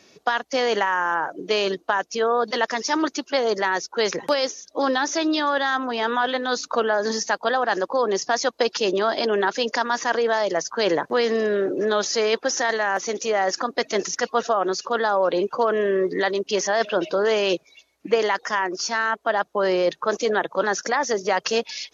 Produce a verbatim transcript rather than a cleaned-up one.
parte de la del patio de la cancha múltiple de la escuela. Pues una señora muy amable nos, nos está colaborando con un espacio pequeño en una finca más arriba de la escuela. Pues no sé, pues a las entidades competentes que por favor nos colaboren con la limpieza de pronto de de la cancha para poder continuar con las clases, ya que